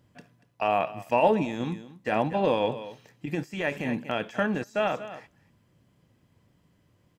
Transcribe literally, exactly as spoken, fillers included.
uh, volume down below. You can see I can uh, turn this up.